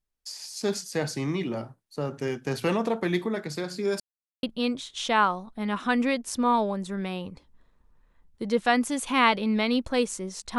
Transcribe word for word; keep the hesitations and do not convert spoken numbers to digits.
se, se asimila. O sea, ¿te, te suena otra película que sea así de... Eight-inch shell, and a hundred small ones remained. The defenses had in many places